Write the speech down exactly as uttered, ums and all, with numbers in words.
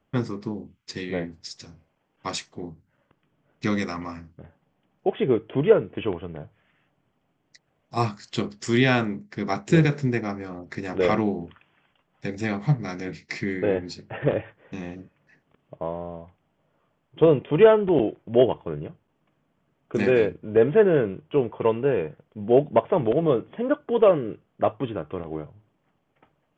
하면서도 네. 제일 진짜 맛있고 기억에 남아요. 네. 혹시 그 두리안 드셔보셨나요? 아, 그쵸. 두리안 그 마트 네. 같은 데 가면 그냥 네. 바로 냄새가 확 나는 그 네. 음식. 네. 아, 저는 두리안도 먹어봤거든요. 근데 네네. 냄새는 좀 그런데 먹, 막상 먹으면 생각보단 나쁘진 않더라고요.